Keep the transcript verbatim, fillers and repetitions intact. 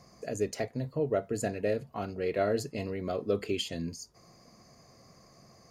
as a technical representative on radars in remote locations.